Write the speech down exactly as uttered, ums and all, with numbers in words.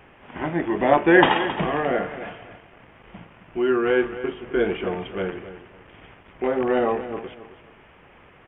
I think we're about there. All right. We're ready to put some finish on this baby. Playing around with the